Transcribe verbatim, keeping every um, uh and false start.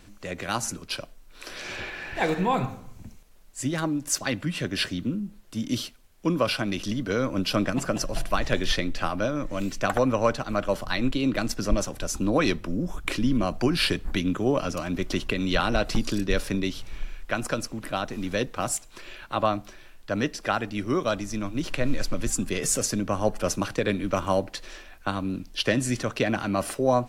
der Graslutscher. Ja, guten Morgen. Sie haben zwei Bücher geschrieben, die ich unwahrscheinlich liebe und schon ganz, ganz oft weitergeschenkt habe. Und da wollen wir heute einmal drauf eingehen, ganz besonders auf das neue Buch, Klima-Bullshit-Bingo. Also ein wirklich genialer Titel, der, finde ich, ganz, ganz gut gerade in die Welt passt. Aber damit gerade die Hörer, die Sie noch nicht kennen, erstmal wissen, wer ist das denn überhaupt, was macht er denn überhaupt, ähm, stellen Sie sich doch gerne einmal vor,